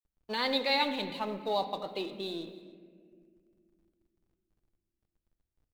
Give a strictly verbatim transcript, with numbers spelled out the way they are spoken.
หน้านี้ก็ยังเห็นทำตัวปกติดี